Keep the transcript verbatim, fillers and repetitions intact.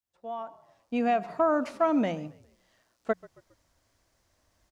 what you have heard from me. For